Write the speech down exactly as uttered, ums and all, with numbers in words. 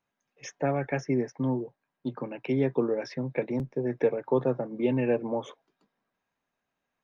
estaba casi desnudo, y con aquella coloración caliente de terracota también era hermoso.